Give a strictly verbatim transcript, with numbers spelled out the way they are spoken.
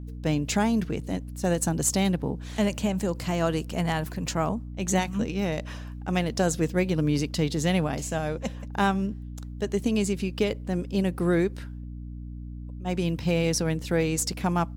been trained with, so that's understandable. And it can feel chaotic and out of control. Exactly, mm-hmm. yeah. I mean, it does with regular music teachers anyway. So, um, but the thing is, if you get them in a group, maybe in pairs or in threes, to come up